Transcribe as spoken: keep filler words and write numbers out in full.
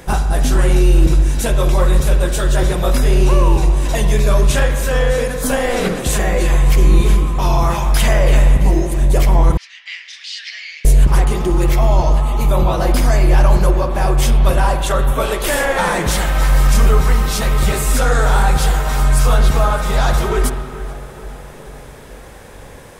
A dream, to the word and to the church I am a fiend. And you know Jake said the same. J E R K, move your arms. I can do it all, even while I pray. I don't know about you, but I jerk for the K. I jerk, do the recheck, yes sir. I jerk, SpongeBob, yeah I do it.